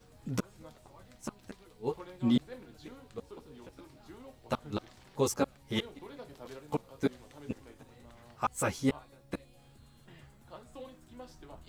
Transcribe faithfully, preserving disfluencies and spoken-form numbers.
朝日やって乾燥につきましては